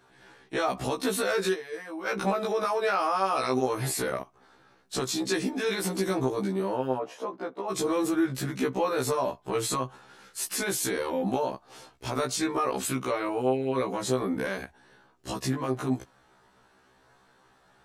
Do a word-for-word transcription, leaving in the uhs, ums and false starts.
야, 버텼어야지. 왜 그만두고 나오냐? 라고 했어요. 저 진짜 힘들게 선택한 거거든요. 추석 때 또 저런 소리를 들을 게 뻔해서 벌써 스트레스예요. 뭐 받아칠 말 없을까요? 라고 하셨는데 버틸 만큼